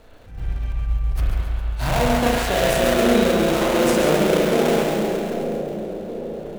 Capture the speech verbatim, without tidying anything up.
هل تخشى